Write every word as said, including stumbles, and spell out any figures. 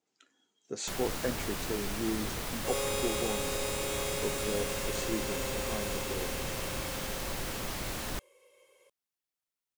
The Sport entry team used an optical wand to observe the proceedings behind the door.